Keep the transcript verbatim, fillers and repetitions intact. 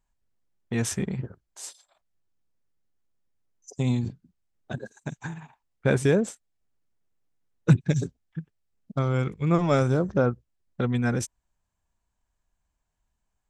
Y así. Sí. Gracias. A ver, uno más ya para terminar esto.